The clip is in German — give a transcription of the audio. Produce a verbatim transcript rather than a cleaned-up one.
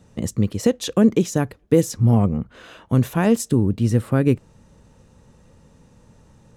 ist Miki Sitsch und ich sag bis morgen. Und falls du diese Folge